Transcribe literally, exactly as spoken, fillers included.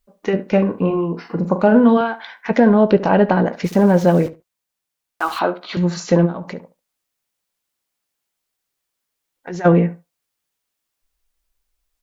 كان يعني كنت مفكرة إن هو فاكرة إن هو بيتعرض على في سينما الزاوية، لو حابب تشوفه في السينما أو كده. الزاوية.